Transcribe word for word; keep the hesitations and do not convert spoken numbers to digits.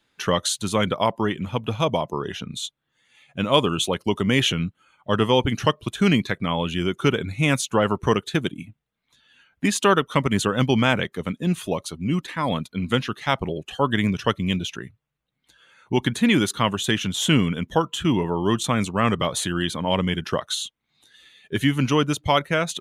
trucks designed to operate in hub-to-hub operations. And others, like Locomation, are developing truck platooning technology that could enhance driver productivity. These startup companies are emblematic of an influx of new talent and venture capital targeting the trucking industry. We'll continue this conversation soon in part two of our Road Signs Roundabout series on automated trucks. If you've enjoyed this podcast,